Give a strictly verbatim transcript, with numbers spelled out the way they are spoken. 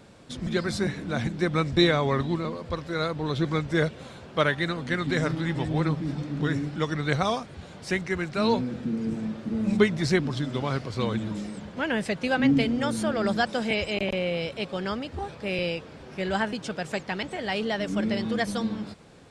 Muchas veces la gente plantea, o alguna parte de la población plantea, ¿para qué, no, qué nos deja el turismo? Bueno, pues lo que nos dejaba se ha incrementado un veintiséis por ciento más el pasado año. Bueno, efectivamente, no solo los datos eh, eh, económicos, que, que lo has dicho perfectamente, en la isla de Fuerteventura son